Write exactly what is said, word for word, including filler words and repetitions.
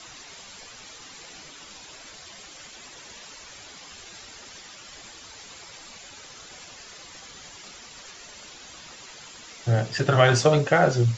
É, você trabalha só em casa?